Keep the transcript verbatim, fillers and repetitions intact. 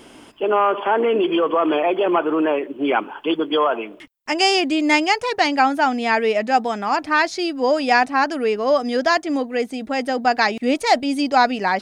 ကျွန်တော်ဆန်းနေနေပြီးတော့သွားမယ်အဲ့ကျမှသူတို့နဲ့ညှိရမှာဒီမပြောရသေးဘူးအငယ်ဒီနိုင်ငံထိုက်ပိုင်ကောင်းဆောင်နေရာတွေအတွက်ပေါ့နော်ထားရှိဖို့ရာထားသူတွေကိုအမျိုးသားဒီမိုကရေစီဖွဲ့ချုပ်ဘက်ကရွေးချယ်ပြီးစီးသွားပြီလား